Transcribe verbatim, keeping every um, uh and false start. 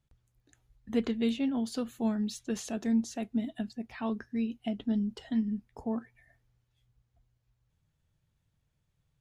The division also forms the southern segment of the Calgary-Edmonton corridor.